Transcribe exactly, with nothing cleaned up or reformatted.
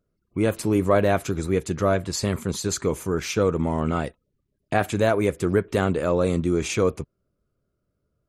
We have to leave right after because we have to drive to San Francisco for a show tomorrow night. After that, we have to rip down to L A and do a show at the